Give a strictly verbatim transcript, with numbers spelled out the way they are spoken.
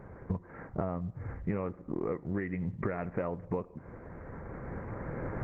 Um, you know, reading Brad Feld's book.